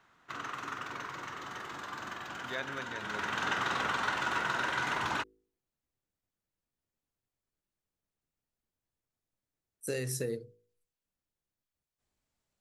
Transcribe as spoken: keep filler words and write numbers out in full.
Genuine, genuine. Sei, sei.